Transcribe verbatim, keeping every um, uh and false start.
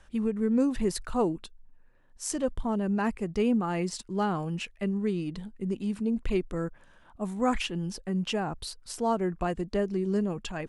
He would remove his coat, sit upon a macadamized lounge, and read, in the evening paper, of Russians and Japs slaughtered by the deadly linotype.